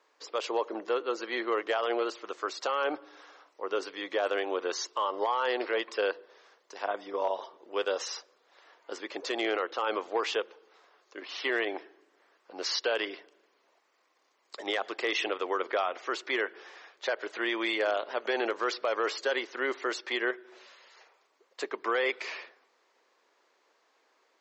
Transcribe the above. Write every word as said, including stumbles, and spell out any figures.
Special welcome to those of you who are gathering with us for the first time, or those of you gathering with us online. Great to, to have you all with us as we continue in our time of worship through hearing and the study and the application of the Word of God. First Peter chapter three, we uh, have been in a verse-by-verse study through First Peter. Took a break